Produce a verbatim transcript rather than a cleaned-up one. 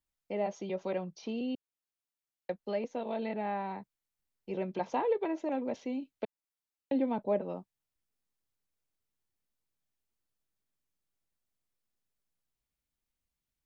Era si yo fuera un chi, Replaceable era irreemplazable, parece algo así. Pero yo me acuerdo.